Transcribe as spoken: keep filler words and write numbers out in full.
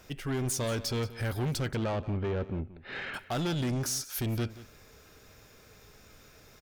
Patreon-Seite heruntergeladen werden. Alle Links findet